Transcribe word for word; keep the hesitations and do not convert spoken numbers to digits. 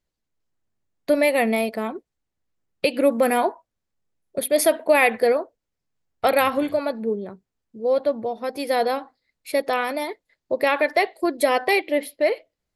तुम्हें करना है ये काम। एक ग्रुप बनाओ, उसमें सबको ऐड करो, और राहुल को मत भूलना। वो तो बहुत ही ज्यादा शैतान है। वो क्या करता है, खुद जाता है ट्रिप्स पे